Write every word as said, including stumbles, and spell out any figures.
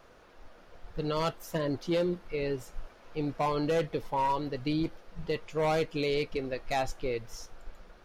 The North Santiam is impounded to form the deep Detroit Lake in the Cascades.